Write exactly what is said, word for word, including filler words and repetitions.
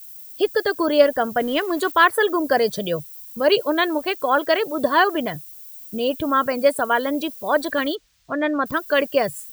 हिक त कुरियर कंपनीअ मुंहिंजो पार्सल गुम करे छॾियो, वरी उन्हनि मूंखे कॉल करे ॿुधायो बि न। नेठि मां पंहिंजे सवालनि जी फ़ौज खणी उन्हनि मथां कड़कयसि।